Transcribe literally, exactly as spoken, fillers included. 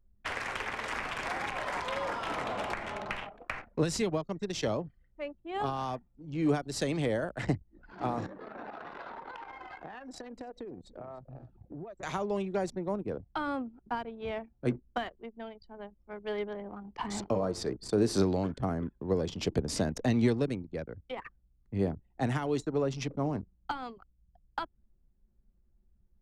Alicia, welcome to the show. Thank you. Uh, you have the same hair. uh, and the same tattoos. Uh, what? How long you guys been going together? Um, about a year. Like, but we've known each other for a really, really long time. Oh, I see. So this is a long time relationship in a sense. And you're living together. Yeah. Yeah. And how is the relationship going? Um, up.